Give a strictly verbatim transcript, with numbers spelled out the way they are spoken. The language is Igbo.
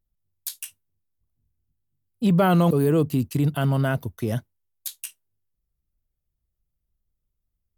Ibe anọ oghere okirikiri anọ n'akụkụ ya.